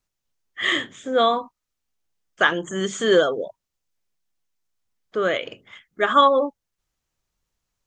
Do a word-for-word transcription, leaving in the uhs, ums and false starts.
是哦，长知识了我。对，然后